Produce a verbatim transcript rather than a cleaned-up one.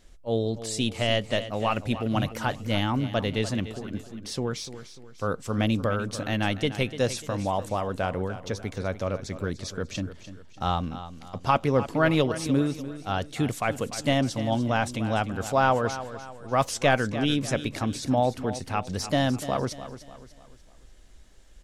old seed head that a lot of people want to cut down, but it is an important food source for, for many birds. And I did take this from wildflower dot org just because I thought it was a great description. Um, a popular perennial with smooth uh, two to five foot stems and long-lasting lavender flowers, rough scattered leaves that become small towards the top of the stem, flowers